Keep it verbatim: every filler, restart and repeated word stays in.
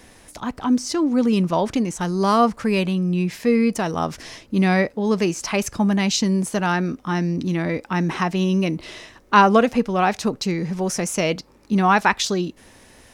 I, I'm still really involved in this. I love creating new foods. I love, you know, all of these taste combinations that I'm, I'm, you know, I'm having. And a lot of people that I've talked to have also said, you know, I've actually